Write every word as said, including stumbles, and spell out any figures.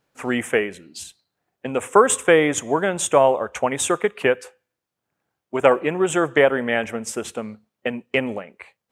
three phases. In the first phase, we're going to install our twenty circuit kit with our in-reserve battery management system and InLink.